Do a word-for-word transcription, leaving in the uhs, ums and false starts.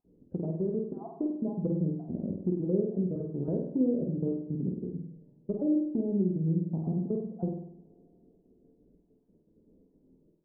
Celebrities and also small business owners who live and work right here in your community. They understand the unique challenges of